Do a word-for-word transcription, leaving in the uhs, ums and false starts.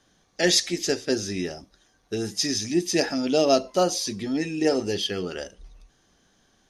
Acki tafaziya, d tizlit i ḥemmleɣ aṭas segmi lliɣ d acawrar.